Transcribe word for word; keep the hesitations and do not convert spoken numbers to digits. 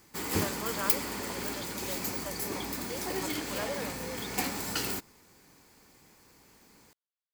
Durant molts anys, alguns estudiants de tesi masculins han circulat en la universitat.